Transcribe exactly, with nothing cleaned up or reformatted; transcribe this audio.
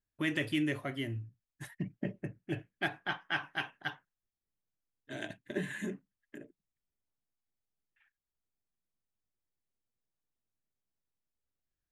Cuenta quién dejó a quién.